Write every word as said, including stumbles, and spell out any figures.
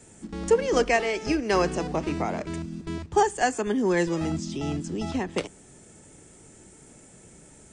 So when you look at it, you know it's a fluffy product. Plus, as someone who wears women's jeans, we can't fit